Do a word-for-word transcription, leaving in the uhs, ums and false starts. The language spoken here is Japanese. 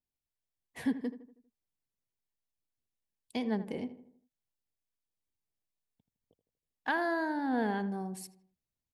え、なんて？ああー、あの、ス